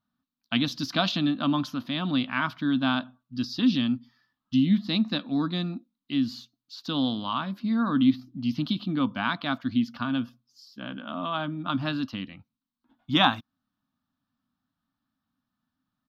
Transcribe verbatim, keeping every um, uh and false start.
I guess, discussion amongst the family after that decision. Do you think that Oregon is still alive here, or do you do you think he can go back after he's kind of said, "Oh, I'm I'm hesitating"? Yeah.